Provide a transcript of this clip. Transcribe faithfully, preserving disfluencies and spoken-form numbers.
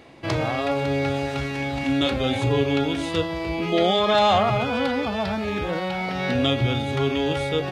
नग झुरूस मोरा नग झुरूस